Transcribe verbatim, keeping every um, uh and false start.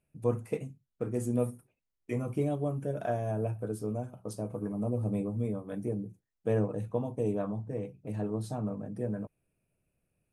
¿Por qué? Porque si no, si no, ¿quién aguanta a las personas? O sea, por lo menos los amigos míos, ¿me entiendes? Pero es como que digamos que es algo sano, ¿me entiendes?